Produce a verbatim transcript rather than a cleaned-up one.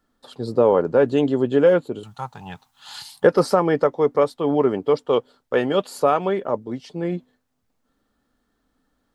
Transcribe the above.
не сдавали, да, деньги выделяются, результата нет. Это самый такой простой уровень, то, что поймет самый обычный